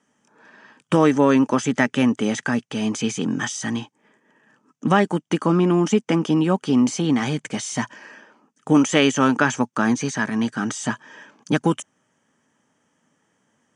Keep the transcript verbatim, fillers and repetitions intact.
Toivoinko sitä kenties kaikkein sisimmässäni? Vaikuttiko minuun sittenkin jokin siinä hetkessä, kun seisoin kasvokkain sisareni kanssa ja kutsuin